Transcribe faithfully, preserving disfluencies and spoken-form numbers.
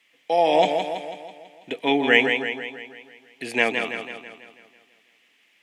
Or the O-ring is now gone.